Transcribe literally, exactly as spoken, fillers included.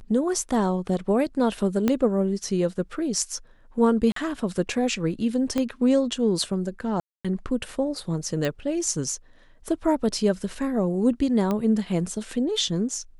Knowest thou that were it not for the liberality of the priests, who on behalf of the treasury even take real jewels from the gods and put false ones in their places, the property of the pharaoh would be now in the hands of Phoenicians?